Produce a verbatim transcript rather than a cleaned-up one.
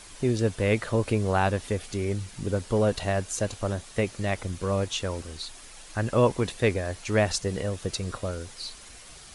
He was a big, hulking lad of fifteen, with a bullet head set upon a thick neck and broad shoulders, an awkward figure dressed in ill-fitting clothes.